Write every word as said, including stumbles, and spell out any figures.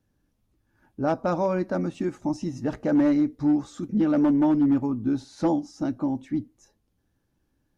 La parole est à Monsieur Francis Vercamer, pour soutenir l'amendement numéro deux cent cinquante-huit.